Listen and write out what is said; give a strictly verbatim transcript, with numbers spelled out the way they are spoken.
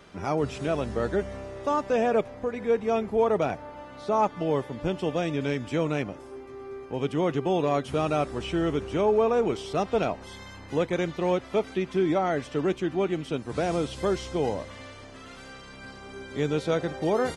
Howard Schnellenberger thought they had a pretty good young quarterback, sophomore from Pennsylvania named Joe Namath. Well, the Georgia Bulldogs found out for sure that Joe Willie was something else. Look at him throw it fifty-two yards to Richard Williamson for Bama's first score. In the second quarter,